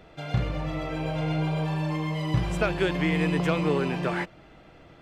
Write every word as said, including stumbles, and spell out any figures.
It's not good being in the jungle in the dark.